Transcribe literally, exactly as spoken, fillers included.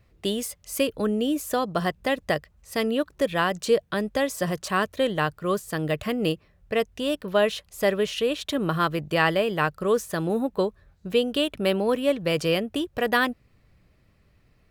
तीस से उन्नीस सौ बहत्तर तक संयुक्त राज्य अंतर सहछात्र लाक्रोस संगठन ने प्रत्येक वर्ष सर्वश्रेष्ठ महाविद्यालय लाक्रोस समूह को विंगेट मेमोरियल वैजयंती प्रदान